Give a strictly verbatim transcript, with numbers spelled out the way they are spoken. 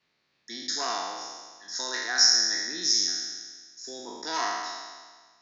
B twelve, and folic acid and magnesium form a bond